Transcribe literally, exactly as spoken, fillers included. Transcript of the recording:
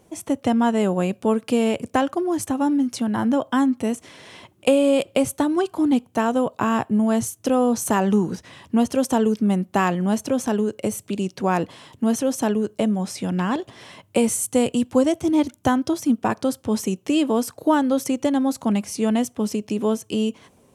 este tema de hoy porque tal como estaba mencionando antes, eh, está muy conectado a nuestra salud, nuestra salud mental, nuestra salud espiritual, nuestra salud emocional, este, y puede tener tantos impactos positivos cuando sí tenemos conexiones positivos y